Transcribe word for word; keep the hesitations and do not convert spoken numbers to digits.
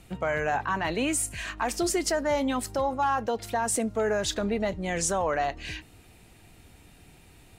për analizë. Ashtu siç edhe njoftova, do të flasim për shkëmbimet njerëzore.